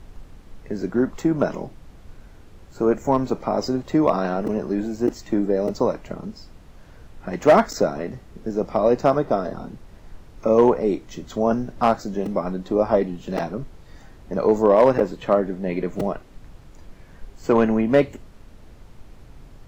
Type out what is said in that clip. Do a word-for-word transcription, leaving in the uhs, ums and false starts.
is a group two metal, so it forms a positive two ion when it loses its two valence electrons. Hydroxide is a polyatomic ion, O H. It's one oxygen bonded to a hydrogen atom, and overall it has a charge of negative one. So when we make